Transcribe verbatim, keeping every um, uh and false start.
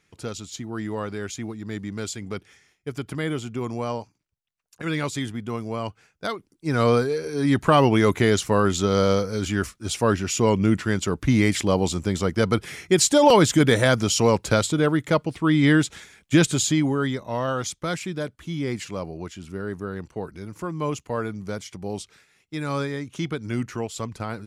test it, see where you are there, see what you may be missing. But if the tomatoes are doing well, everything else seems to be doing well, that, you know, you're probably okay as far as uh, as your as far as your soil nutrients or pH levels and things like that. But it's still always good to have the soil tested every couple, three years just to see where you are, especially that pH level, which is very, very important. And for the most part in vegetables, you know, they keep it neutral sometimes.